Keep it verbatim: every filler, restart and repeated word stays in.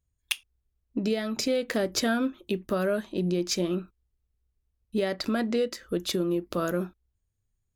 Dyang tye ka cam i poto i dye ceng yat madit ocung i poto.